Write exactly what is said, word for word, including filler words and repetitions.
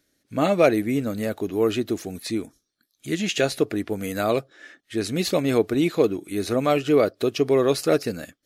Má vari víno nejakú dôležitú funkciu? Ježiš často pripomínal, že zmyslom jeho príchodu je zhromažďovať to, čo bolo roztratené.